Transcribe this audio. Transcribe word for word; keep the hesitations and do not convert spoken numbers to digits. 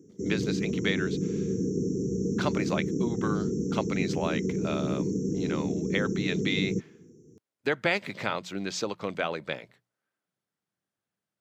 business incubators, companies like Uber, companies like, um, you know, Airbnb, their bank accounts are in the Silicon Valley Bank.